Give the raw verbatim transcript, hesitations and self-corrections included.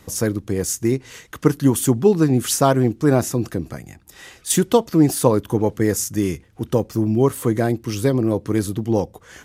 do P S D, que partilhou o seu bolo de aniversário em plena ação de campanha. Se o top do insólito coube ao P S D, o top do humor foi ganho por José Manuel Pureza do Bloco,